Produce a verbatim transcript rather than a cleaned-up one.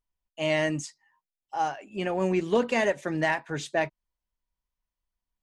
And, uh, you know, when we look at it from that perspective,